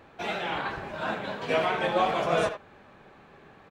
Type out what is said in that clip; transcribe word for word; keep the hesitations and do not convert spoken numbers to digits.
Jangan lupa